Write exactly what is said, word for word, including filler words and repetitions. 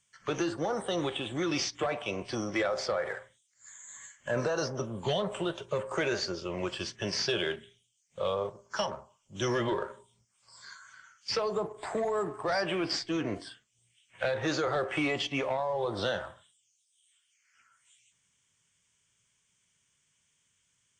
But there's one thing which is really striking to the outsider, and that is the gauntlet of criticism which is considered uh, common, de rigueur. So the poor graduate student at his or her PhD oral exam